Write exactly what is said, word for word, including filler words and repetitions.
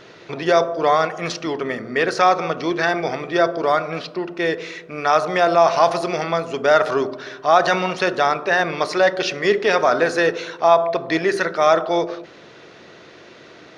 Mohammadia Quran institute में। मेरे साथ मौजूद हैं मोहम्मदिया कुरान इंस्टीट्यूट के नाज़िम आला हाफ़िज़ मोहम्मद ज़ुबैर फ़ारूक। आज हम उनसे जानते हैं मसला कश्मीर के हवाले से आप तब्दीली सरकार को